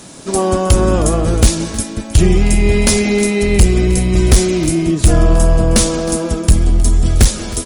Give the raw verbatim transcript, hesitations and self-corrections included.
One, Jesus.